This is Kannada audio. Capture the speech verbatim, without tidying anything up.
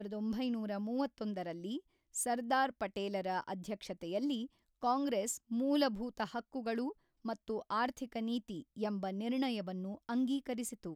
ಸಾವಿರದ ಒಂಬೈನೂರ ಮೂವತ್ತೊಂದರಲ್ಲಿ ಸರ್ದಾರ್ ಪಟೇಲರ ಅಧ್ಯಕ್ಷತೆಯಲ್ಲಿ ಕಾಂಗ್ರೆಸ್ ಮೂಲಭೂತ ಹಕ್ಕುಗಳು ಮತ್ತು ಆರ್ಥಿಕ ನೀತಿ ಎಂಬ ನಿರ್ಣಯವನ್ನು ಅಂಗೀಕರಿಸಿತು.